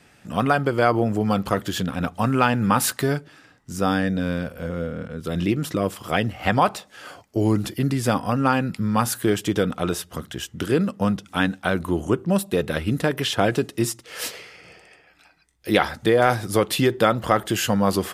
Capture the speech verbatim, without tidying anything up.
Eine Online-Bewerbung, wo man praktisch in eine Online-Maske seine, äh, seinen Lebenslauf reinhämmert. Und in dieser Online-Maske steht dann alles praktisch drin und ein Algorithmus, der dahinter geschaltet ist, ja, der sortiert dann praktisch schon mal so